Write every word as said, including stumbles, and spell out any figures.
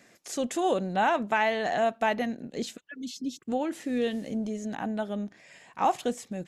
zu tun, ne? Weil äh, bei den, ich würde mich nicht wohlfühlen in diesen anderen Auftrittsmöglichkeiten.